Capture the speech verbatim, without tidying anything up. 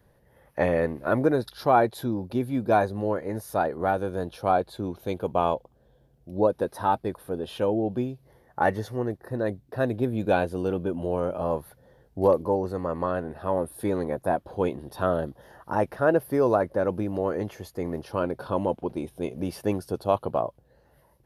And I'm going to try to give you guys more insight rather than try to think about what the topic for the show will be. I just want to kind of kind of give you guys a little bit more of what goes in my mind and how I'm feeling at that point in time. I kind of feel like that'll be more interesting than trying to come up with these th- these things to talk about.